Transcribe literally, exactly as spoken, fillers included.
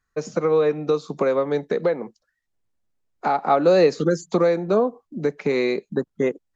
estruendo supremamente, bueno, a- hablo de eso, un estruendo de que, de que